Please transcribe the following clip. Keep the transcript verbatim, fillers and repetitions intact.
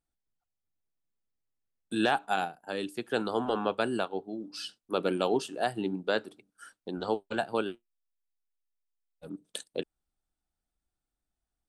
لا، هي الفكرة ان هم ما بلغوهوش ما بلغوش الاهلي من بدري، ان هو لا هو ال-